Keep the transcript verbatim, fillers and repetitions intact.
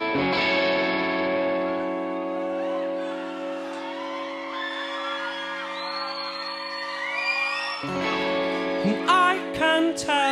I can tell.